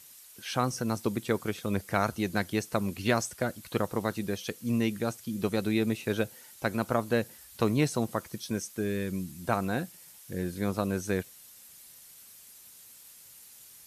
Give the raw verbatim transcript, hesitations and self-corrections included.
szansę na zdobycie określonych kart, jednak jest tam gwiazdka, i która prowadzi do jeszcze innej gwiazdki i dowiadujemy się, że tak naprawdę to nie są faktyczne dane związane z